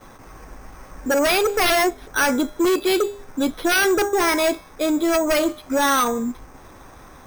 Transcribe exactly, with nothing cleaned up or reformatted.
The rainforests are depleted, which turn the planet into a waste ground.